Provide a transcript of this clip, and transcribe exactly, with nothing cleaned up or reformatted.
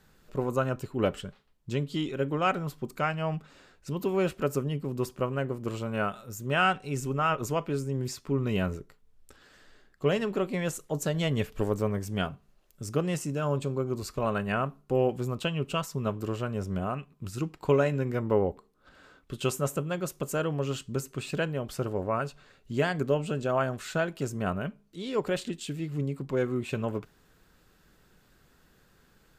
wprowadzania tych ulepszeń. Dzięki regularnym spotkaniom zmotywujesz pracowników do sprawnego wdrożenia zmian i złapiesz z nimi wspólny język. Kolejnym krokiem jest ocenienie wprowadzonych zmian. Zgodnie z ideą ciągłego doskonalenia, po wyznaczeniu czasu na wdrożenie zmian, zrób kolejny Gemba Walk. Podczas następnego spaceru możesz bezpośrednio obserwować, jak dobrze działają wszelkie zmiany i określić, czy w ich wyniku pojawiły się nowe.